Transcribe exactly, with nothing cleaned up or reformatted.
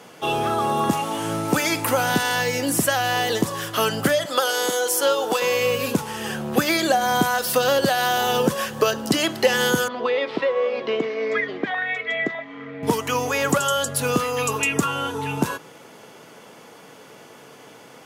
We cry in silence, hundred miles away. We laugh aloud, but deep down we're fading. Who do we run to?